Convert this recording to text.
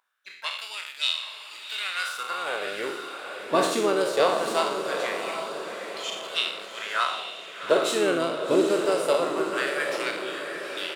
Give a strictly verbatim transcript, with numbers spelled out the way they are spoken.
పక్కవాటుగా ఉత్తరాన southern avenue, పశ్చిమాన Shyama Prasad Mukherjee road, తూర్పున కొరియా, దక్షిణాన కోల్కతా సబర్బన్ రైల్వే ట్రాక్.